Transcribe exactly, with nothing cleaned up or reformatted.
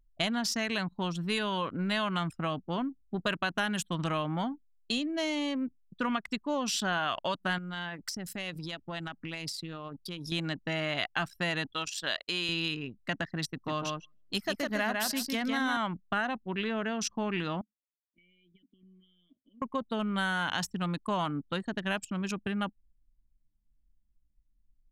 ένας έλεγχος δύο νέων ανθρώπων που περπατάνε στον δρόμο. Είναι τρομακτικός όταν ξεφεύγει από ένα πλαίσιο και γίνεται αυθαίρετος ή καταχρηστικός. Είχατε, Είχατε γράψει, γράψει και ένα, ένα πάρα πολύ ωραίο σχόλιο για τον όρκο των αστυνομικών. Το είχατε γράψει νομίζω πριν από